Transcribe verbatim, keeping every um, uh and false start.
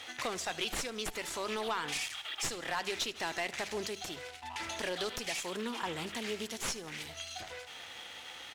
con Fabrizio mister Forno One su radio città aperta punto it. Prodotti da forno a lenta lievitazione.